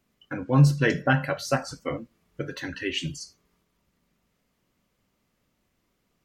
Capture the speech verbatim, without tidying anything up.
and once played backup saxophone for The Temptations.